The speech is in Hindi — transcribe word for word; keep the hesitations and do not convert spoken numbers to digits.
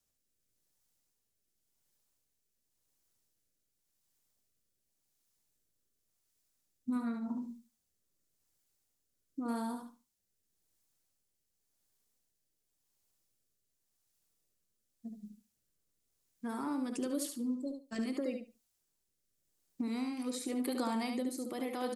हम्म। वाह। हाँ मतलब उस फिल्म के गाने तो एक, हम्म उस फिल्म के गाना एकदम सुपर हिट। और